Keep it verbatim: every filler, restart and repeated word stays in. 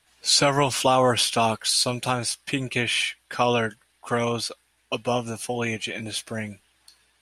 Several flower stalks, sometimes pinkish colored, grows above the foliage in the spring.